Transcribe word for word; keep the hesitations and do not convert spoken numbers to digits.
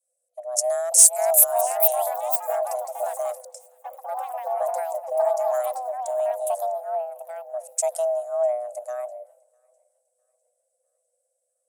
It was not good for three who reported theft, but there's a pure delight of doing evil, of tricking the owner of the garden.